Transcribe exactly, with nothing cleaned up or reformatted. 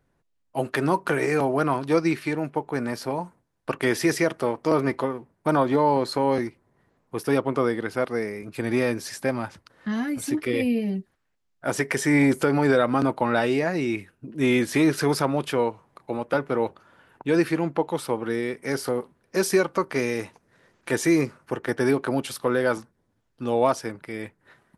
Aunque no creo, bueno, yo difiero un poco en eso, porque sí es cierto, todos mi, co- bueno, yo soy, o estoy a punto de egresar de ingeniería en sistemas, Ay, así que, súper. así que sí estoy muy de la mano con la I A y, y sí se usa mucho como tal, pero yo difiero un poco sobre eso. Es cierto que, que sí, porque te digo que muchos colegas lo hacen,